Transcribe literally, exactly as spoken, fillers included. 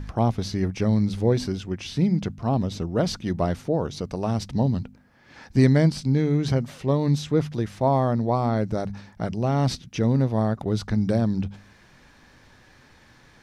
prophecy of Joan's voices which seemed to promise a rescue by force at the last moment. The immense news had flown swiftly far and wide that at last Joan of Arc was condemned.